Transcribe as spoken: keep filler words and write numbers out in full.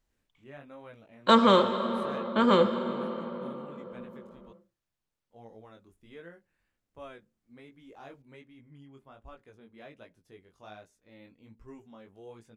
Yeah, no, and and like Uh-huh. like you said, Uh-huh. not only not only benefits people or, or want to do theater, but maybe I maybe me with my podcast, maybe I'd like to take a class and improve my voice and